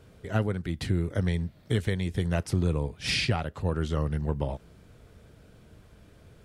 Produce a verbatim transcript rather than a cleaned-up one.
I wouldn't be too, I mean, if anything, that's a little shot of cortisone and we're ball.